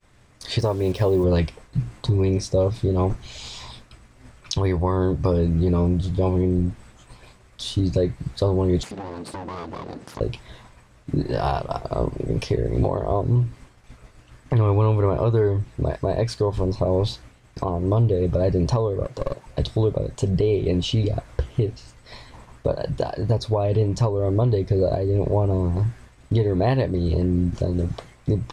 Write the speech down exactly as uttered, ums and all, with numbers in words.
She thought me and Kelly were like doing stuff, you know. We weren't, but you know, I mean, she's like doesn't want to get like I, I don't even care anymore. Um, you know, I went over to my other my my ex girlfriend's house on Monday, but I didn't tell her about that. I told her about it today, and she got pissed. But that, that's why I didn't tell her on Monday, because I didn't want to get her mad at me, and then it, it